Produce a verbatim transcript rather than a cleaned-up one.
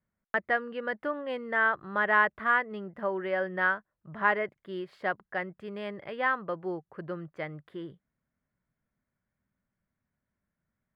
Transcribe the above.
ꯃꯇꯝꯒꯤ ꯃꯇꯨꯡ ꯏꯟꯅ ꯃꯔꯥꯊꯥ ꯅꯤꯡꯊꯧꯔꯦꯜꯅ ꯚꯥꯔꯠꯀꯤ ꯁꯕ ꯀꯟꯇꯤꯅꯦꯟꯠ ꯑꯌꯥꯝꯕꯕꯨ ꯈꯨꯗꯨꯝ ꯆꯟꯈꯤ꯫